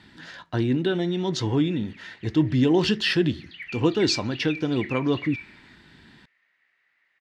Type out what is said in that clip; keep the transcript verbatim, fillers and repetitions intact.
A jinde není moc hojný. Je to bělořit šedý. Tohle je sameček, ten je opravdu takový